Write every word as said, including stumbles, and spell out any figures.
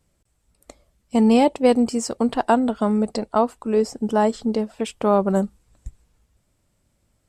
Ernährt werden diese unter anderem mit den aufgelösten Leichen der Verstorbenen.